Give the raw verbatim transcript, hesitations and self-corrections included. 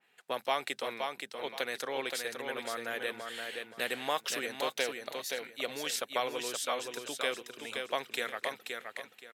vaan pankit on, pankit on ottaneet roolikseen nimenomaan näiden, näiden, näiden maksujen toteuttamiseen ja muissa palveluissa on sitten tukeuduttu niihin pankkien rakenteisiin.